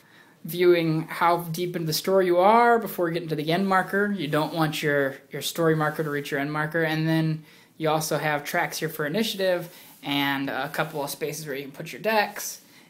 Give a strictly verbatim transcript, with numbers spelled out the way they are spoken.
viewing how deep into the story you are before you get into the end marker. You don't want your, your story marker to reach your end marker. And then you also have tracks here for initiative and a couple of spaces where you can put your decks.